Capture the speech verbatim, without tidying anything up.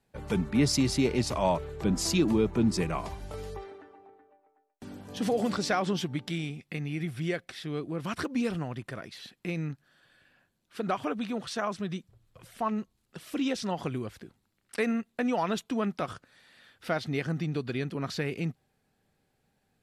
b c c s a punt co punt z a. So vanoggend gesels ons 'n bietjie en hierdie week so oor wat gebeur na die kruis. En vandag wil ek 'n bietjie omgesels met die van vrees na geloof toe. En in Johannes twintig vers negentien tot drieëntwintig sê hy, en